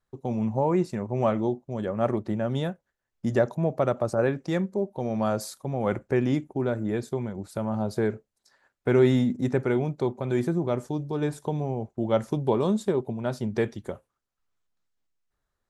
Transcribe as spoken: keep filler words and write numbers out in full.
como un hobby, sino como algo, como ya una rutina mía. Y ya como para pasar el tiempo, como más como ver películas y eso me gusta más hacer. Pero y, y te pregunto, cuando dices jugar fútbol, ¿es como jugar fútbol once o como una sintética?